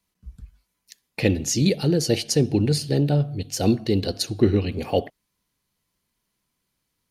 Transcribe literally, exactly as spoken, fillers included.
Kennen Sie alle sechzehn Bundesländer mitsamt den dazugehörigen Haupt